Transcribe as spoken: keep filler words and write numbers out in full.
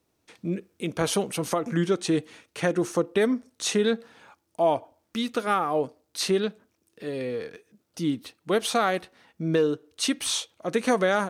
en person, som folk lytter til, kan du få dem til at bidrage til øh, dit website med tips, og det kan jo være